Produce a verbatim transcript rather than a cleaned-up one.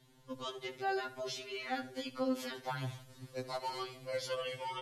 contempla la posibilidad de concertar. Estamos en ese ritmo.